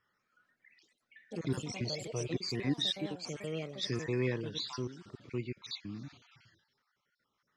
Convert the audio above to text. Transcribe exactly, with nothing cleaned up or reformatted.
La transparencia se debe a la proyección.